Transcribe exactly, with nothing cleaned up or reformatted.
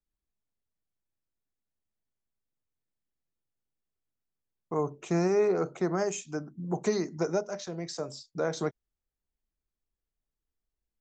اوكي اوكي ماشي ده. اوكي ده ده اكشن ميك سنس، ده اكشن.